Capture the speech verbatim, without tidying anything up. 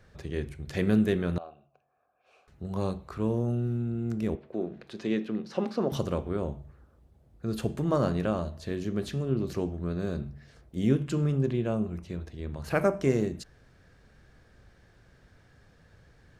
되게 좀 대면대면한 뭔가 그런 게 없고 되게 좀 서먹서먹하더라고요. 그래서 저뿐만 아니라 제 주변 친구들도 들어보면은 이웃 주민들이랑 그렇게 되게 막 살갑게